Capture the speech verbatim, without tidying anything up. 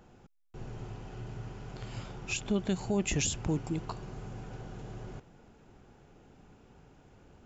что ты хочешь спутник